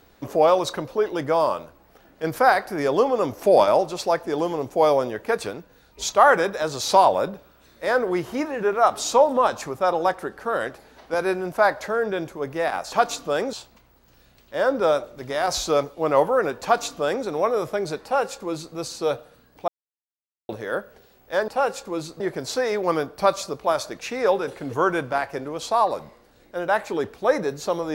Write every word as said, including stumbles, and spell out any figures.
Foil is completely gone. In fact, the aluminum foil, just like the aluminum foil in your kitchen, started as a solid, and we heated it up so much with that electric current that it in fact turned into a gas. Touched things, and uh, the gas uh, went over and it touched things, and one of the things it touched was this uh, plastic here. And touched was, you can see, when it touched the plastic shield, it converted back into a solid. And it actually plated some of the